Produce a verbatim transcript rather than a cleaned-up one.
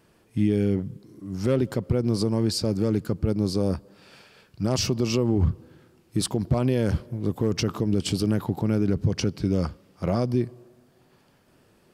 je velika prednost za Novi Sad, velika prednost za našu državu. Iz kompanije za koju očekujem da će za nekoliko nedelja početi da radi.